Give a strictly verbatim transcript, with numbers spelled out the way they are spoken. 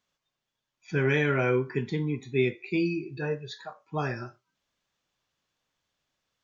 Ferrero continued to be a key Davis Cup player.